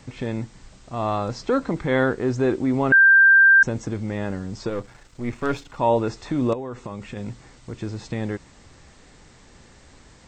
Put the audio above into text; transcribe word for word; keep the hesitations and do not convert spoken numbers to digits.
function uh, stir compare is that we want to in a sensitive manner, and so we first call this to lower function, which is a standard